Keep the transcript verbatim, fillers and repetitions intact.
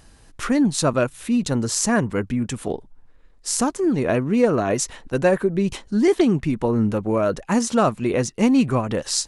prints of our feet on the sand were beautiful. Suddenly I realized that there could be living people in the world as lovely as any goddess.